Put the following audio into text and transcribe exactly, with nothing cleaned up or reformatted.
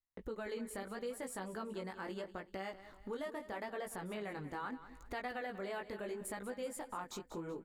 அமைப்புகளின் சர்வதேச சங்கம் என அறியப்பட்ட உலக தடகள சம்மேளனம்தான் தடகள விளையாட்டுகளின் சர்வதேச ஆட்சிக்குழு.